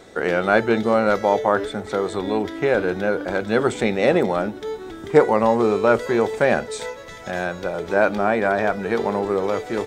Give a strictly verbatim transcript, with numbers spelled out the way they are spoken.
And I've been going to that ballpark since I was a little kid and ne had never seen anyone hit one over the left field fence. And uh, that night I happened to hit one over the left field